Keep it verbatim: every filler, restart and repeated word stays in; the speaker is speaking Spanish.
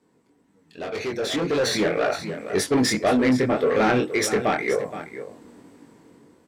La vegetación de la sierra es principalmente matorral estepario.